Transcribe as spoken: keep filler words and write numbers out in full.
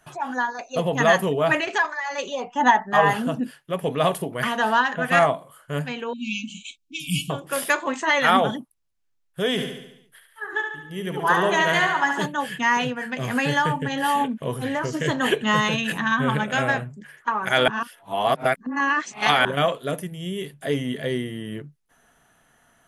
จำรายละเอียดแล้วผมขเล่านาดถูกวะไม่ได้จำรายละเอียดขนาดเอาแล้วนั้นแล้วผมเล่าถูกไหมอ่าแต่ว่ามันก็คร่าวๆฮะไม่รู้ไงก็ก็ก็คงใช่แหละเอ้ามั้งเฮ้ยอย่างนี้เดี๋ยวมันจะว่าเนื้อล่มนะเรื่องมันสนุกไงมันไม่โอเคไม่โล่งไม่โล่งโอเคเป็นเรื่องโอเคสนุกไงอ่าเออมันเออก็แบบต่ออ่ะแล้วครับอ๋อตัดนะอ่าแล้วแล้วทีนี้ไอไอ